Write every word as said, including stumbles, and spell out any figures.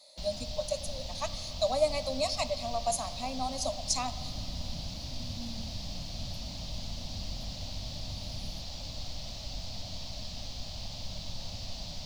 เรื่องที่ควรจะเจอนะคะแต่ว่ายังไงตรงนี้ค่ะเดี๋ยวทางเราประสานให้เนาะในส่วนของช่าง